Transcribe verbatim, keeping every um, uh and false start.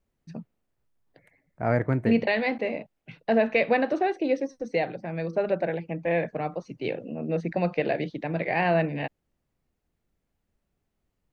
Eso. A ver, cuente. Literalmente, o sea, es que, bueno, tú sabes que yo soy sociable, o sea, me gusta tratar a la gente de forma positiva, no, no soy como que la viejita amargada ni nada.